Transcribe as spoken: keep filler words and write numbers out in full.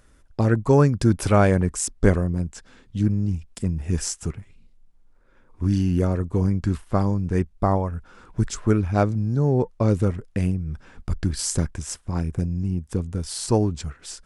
are going to try an experiment unique in history. We are going to found a power which will have no other aim but to satisfy the needs of the soldiers